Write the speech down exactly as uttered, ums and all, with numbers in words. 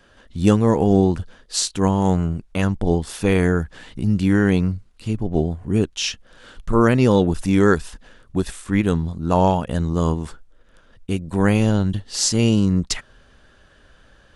young or old, strong, ample, fair, enduring, capable, rich, perennial with the earth, with freedom, law, and love, a grand, sane,